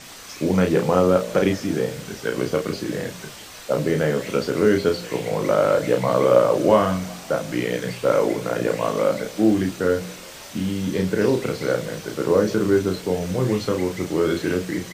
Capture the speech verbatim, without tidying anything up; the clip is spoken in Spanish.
una llamada Presidente, cerveza Presidente. También hay otras cervezas como la llamada One, también está una llamada República y entre otras realmente, pero hay cervezas con muy buen sabor, se puede decir aquí.